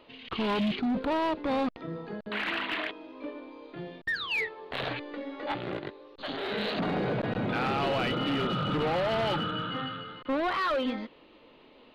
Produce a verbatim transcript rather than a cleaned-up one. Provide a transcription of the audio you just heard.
Come to Papa. Now I feel strong. Wowies.